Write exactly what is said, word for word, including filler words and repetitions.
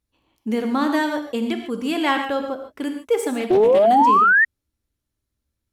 നിർമ്മാതാവ് എന്റെ പുതിയ ലാപ്ടോപ്പ് കൃത്യസമയത്ത് വിതരണം ചെയ്തു.